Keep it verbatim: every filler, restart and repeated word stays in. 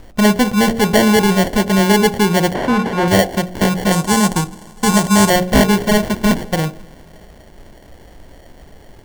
And I think Mister Benwoody has taken a liberty that exceeds the rats of consanguinity. He has made our savvy fascist